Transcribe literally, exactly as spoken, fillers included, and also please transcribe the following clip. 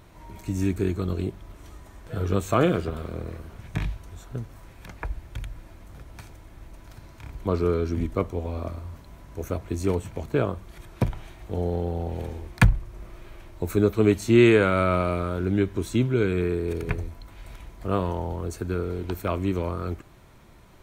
Qui disait que des conneries. Euh, j'en sais rien, je... j'en sais rien. Moi, je ne vis pas pour, euh, pour faire plaisir aux supporters. On, on fait notre métier euh, le mieux possible et voilà, on essaie de, de faire vivre un club.